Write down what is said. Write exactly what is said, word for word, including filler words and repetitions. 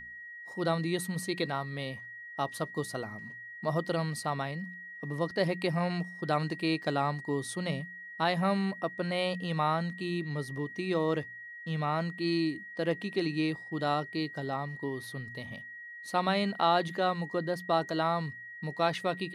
خداوند یسوع مسیح کے نام میں آپ سب کو سلام۔ محترم سامعین، اب وقت ہے کہ ہم خداوند کے کلام کو سنیں۔ آئے ہم اپنے ایمان کی مضبوطی اور ایمان کی ترقی کے لیے خدا کے کلام کو سنتے ہیں۔ سامعین، آج کا مقدس پاک کلام مکاشفہ کی